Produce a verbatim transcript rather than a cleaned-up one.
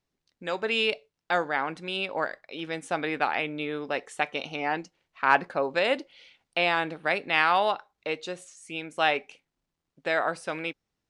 nobody around me or even somebody that I knew like secondhand had COVID. And right now, it just seems like there are so many